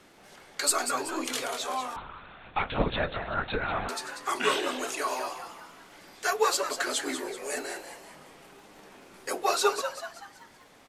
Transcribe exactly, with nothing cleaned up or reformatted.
Cause I know who you guys are. I told you the first time. I'm rolling with y'all. That wasn't because we were winning. It wasn't.